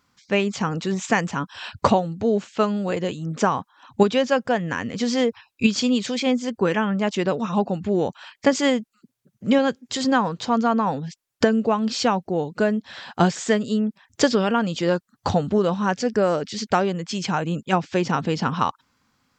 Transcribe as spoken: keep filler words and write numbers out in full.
非常就是擅长恐怖氛围的营造，我觉得这更难的、欸、就是与其你出现一只鬼让人家觉得哇好恐怖哦，但是你有就是那种创造那种灯光效果跟呃声音，这种要让你觉得恐怖的话，这个就是导演的技巧一定要非常非常好。